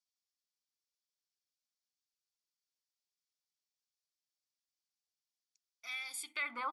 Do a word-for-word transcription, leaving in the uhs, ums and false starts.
É, se perdeu